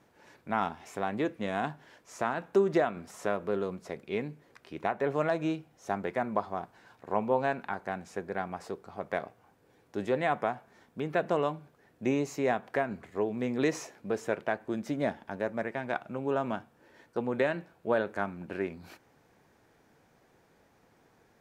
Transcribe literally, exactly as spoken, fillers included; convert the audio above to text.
Nah, selanjutnya satu jam sebelum check-in kita telepon lagi, sampaikan bahwa rombongan akan segera masuk ke hotel. Tujuannya apa? Minta tolong disiapkan rooming list beserta kuncinya agar mereka nggak nunggu lama. Kemudian welcome drink.